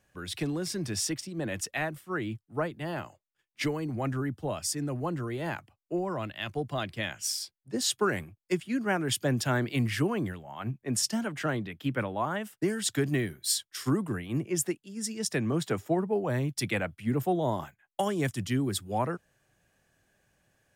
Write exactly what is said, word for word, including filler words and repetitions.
Can listen to sixty minutes ad-free right now. Join Wondery Plus in the Wondery app or on Apple Podcasts. This spring, if you'd rather spend time enjoying your lawn instead of trying to keep it alive, there's good news. TruGreen is the easiest and most affordable way to get a beautiful lawn. All you have to do is water,